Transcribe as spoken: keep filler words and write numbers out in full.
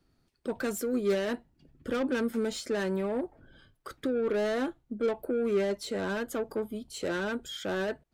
pokazuje problem w myśleniu, który blokuje Cię całkowicie przed